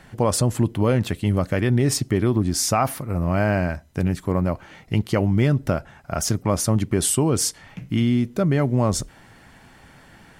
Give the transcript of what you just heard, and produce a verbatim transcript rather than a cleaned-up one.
População flutuante aqui em Vacaria, nesse período de safra, não é, Tenente Coronel, em que aumenta a circulação de pessoas e também algumas